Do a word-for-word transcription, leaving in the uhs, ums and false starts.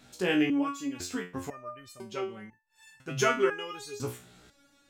standing watching a street performer do some juggling. The juggler notices the